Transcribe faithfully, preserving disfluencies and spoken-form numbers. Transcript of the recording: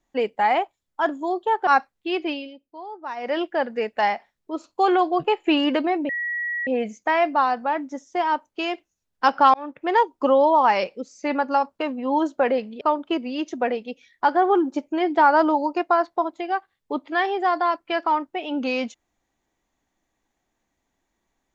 लेता है और वो क्या कर- आपकी रील को वायरल कर देता है, उसको लोगों के फीड में भेजता है बार बार, जिससे आपके अकाउंट में ना ग्रो आए, उससे मतलब आपके व्यूज बढ़ेगी, अकाउंट की रीच बढ़ेगी। अगर वो जितने ज्यादा लोगों के पास पहुंचेगा, उतना ही ज्यादा आपके अकाउंट में एंगेज